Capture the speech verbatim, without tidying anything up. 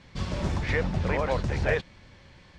Ship reporting.